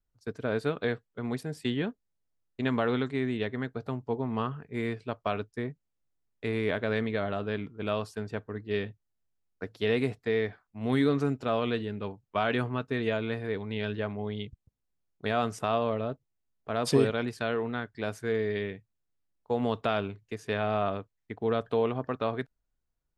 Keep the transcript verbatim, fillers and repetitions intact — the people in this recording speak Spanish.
etcétera. Eso es, es muy sencillo. Sin embargo, lo que diría que me cuesta un poco más es la parte eh, académica, ¿verdad? del- De, la docencia, porque requiere que estés muy concentrado leyendo varios materiales de un nivel ya muy, muy avanzado, ¿verdad? Para poder Sí, realizar una clase como tal, que sea, que cubra todos los apartados que